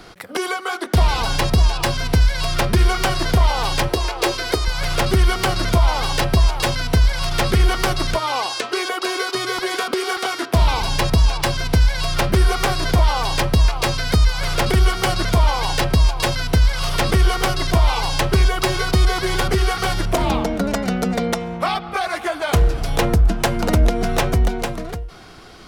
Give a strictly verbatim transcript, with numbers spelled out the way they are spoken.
Bilemedik pa, bilemedik pa, bilemedik pa, bilemedik pa, bile bile bile bile bilemedik pa, bilemedik pa, bilemedik pa, bilemedik pa, bile bile bile bile bilemedik pa. Hep berekelde.